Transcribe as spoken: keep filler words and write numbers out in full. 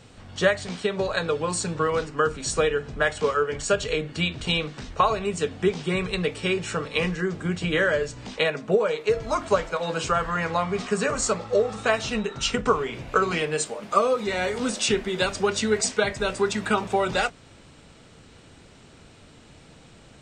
Jackson Kimball and the Wilson Bruins, Murphy Slater, Maxwell Irving, such a deep team. Poly needs a big game in the cage from Andrew Gutierrez, and boy, it looked like the oldest rivalry in Long Beach because there was some old-fashioned chippery early in this one. Oh yeah, it was chippy. That's what you expect. That's what you come for. That